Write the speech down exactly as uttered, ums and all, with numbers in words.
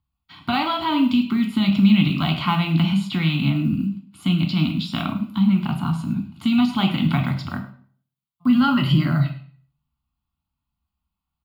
But I love having deep roots in a community, like having the history and seeing it change. So I think that's awesome. So you must like it in Fredericksburg. We love it here.